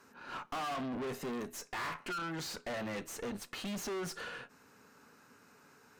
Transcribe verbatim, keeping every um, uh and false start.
um, with its actors and its its pieces.